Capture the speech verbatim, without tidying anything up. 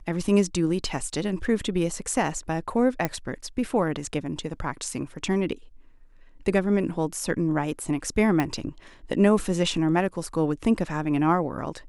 Everything is duly tested and proved to be a success by a corps of experts before it is given to the practicing fraternity. The government holds certain rights in experimenting that no physician or medical school would think of having in our world,